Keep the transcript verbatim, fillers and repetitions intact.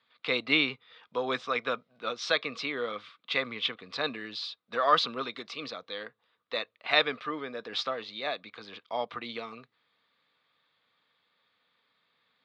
K D. But with like the the second tier of championship contenders, there are some really good teams out there that haven't proven that they're stars yet because they're all pretty young.